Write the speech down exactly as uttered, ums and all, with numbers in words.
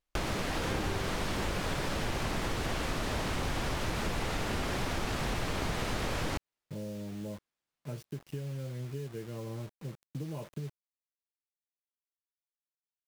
어, 막 아직도 기억나는 게 내가 막 너무 아프니까